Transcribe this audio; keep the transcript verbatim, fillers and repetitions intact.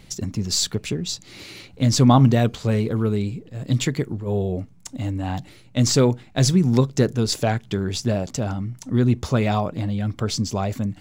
and through the scriptures. And so mom and dad play a really uh, intricate role in that. And so as we looked at those factors that um, really play out in a young person's life and